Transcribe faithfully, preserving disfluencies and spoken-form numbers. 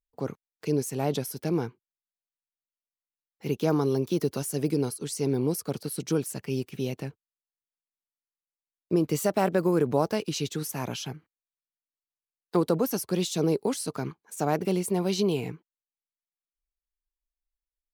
kur, kai nusileidžia sutema. Reikėjo man lankyti tuos savigynos užsiėmimus kartu su Džulse, kai jį kvietė. Mintise perbėgau ribotą išeičių sąrašą. Autobusas, kuris čionai užsuka, savaitgaliais nevažinėja.